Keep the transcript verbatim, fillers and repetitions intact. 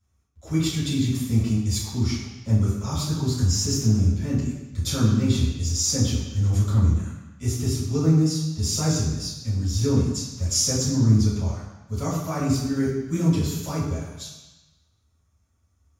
Quick strategic thinking is crucial, and with obstacles consistently impending, determination is essential in overcoming them. It's this willingness, decisiveness, and resilience that sets Marines apart. With our fighting spirit, we don't just fight battles,